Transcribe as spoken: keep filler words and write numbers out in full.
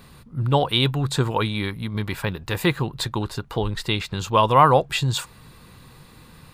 not able to, or you, you maybe find it difficult to go to the polling station as well, there are options